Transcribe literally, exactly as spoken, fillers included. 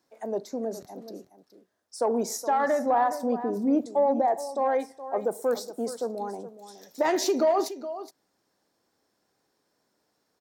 and the tomb is empty. So we started last week, we retold that story of the first Easter morning. Then she goes, she goes.